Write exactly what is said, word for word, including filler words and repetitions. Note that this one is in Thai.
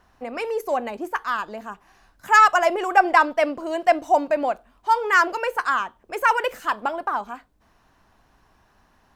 เนี่ยไม่มีส่วนไหนที่สะอาดเลยค่ะคราบอะไรไม่รู้ดำๆเต็มพื้นเต็มพรมไปหมดห้องน้ำก็ไม่สะอาดไม่ทราบว่าได้ขัดบ้างหรือเปล่าคะ